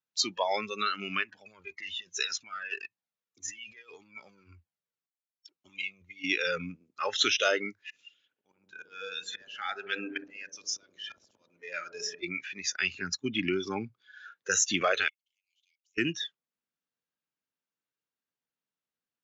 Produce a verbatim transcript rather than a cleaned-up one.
aufzubauen, sondern im Moment brauchen wir wirklich jetzt erstmal Siege, um, um, um irgendwie ähm, aufzusteigen. Und äh, es wäre schade, wenn, wenn der jetzt sozusagen geschasst worden wäre. Deswegen finde ich es eigentlich ganz gut, die Lösung, dass die weiter sind.